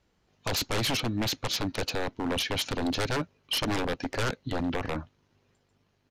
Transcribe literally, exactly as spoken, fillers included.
Els països amb més percentatge de població estrangera són el Vaticà i Andorra.